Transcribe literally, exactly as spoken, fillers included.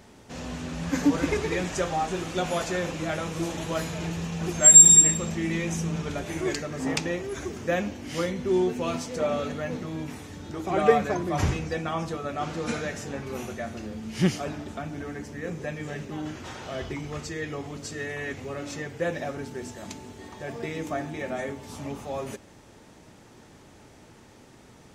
Over experience, जब वहाँ से लुकला पहुँचे, we had a group, but we tried to visit for three days, so we were lucky to get it on the same day. Then going to first, uh, we went to Lukla, then Founding, then Namchoda. Namchoda was excellent, was the cafe there. Unbelievable experience. Then we went to uh, Tingboche, Lobuche, Gorakshep, then Everest Base Camp. That day finally arrived, snowfall.